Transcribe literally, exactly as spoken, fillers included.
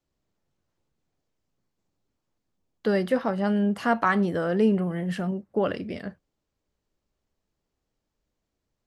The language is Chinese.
对，就好像他把你的另一种人生过了一遍。